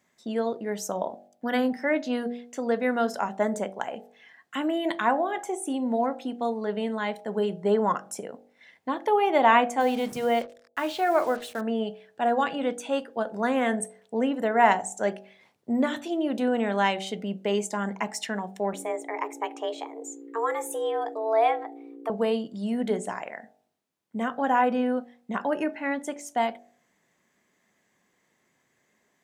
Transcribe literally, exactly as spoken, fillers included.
heal your soul. When I encourage you to live your most authentic life, I mean, I want to see more people living life the way they want to. Not the way that I tell you to do it. I share what works for me, but I want you to take what lands, leave the rest. Like, nothing you do in your life should be based on external forces or expectations. I want to see you live the way you desire. Not what I do, not what your parents expect,